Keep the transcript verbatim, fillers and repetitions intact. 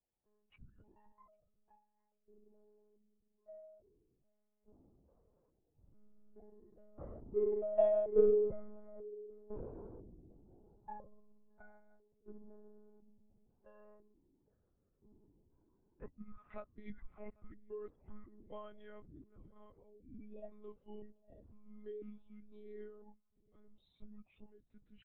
Happy, happy birthday, Vanya. Wonderful, amazing year. I'm so excited to